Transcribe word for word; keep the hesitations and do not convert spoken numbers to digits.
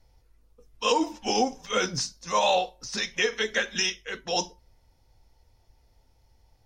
Both movements draw significantly upon